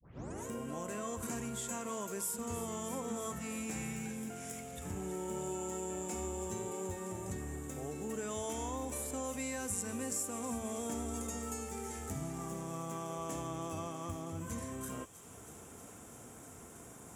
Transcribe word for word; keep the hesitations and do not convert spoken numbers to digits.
خمار آخرین شراب ساقی تو، عبور آفتابی از زمستان،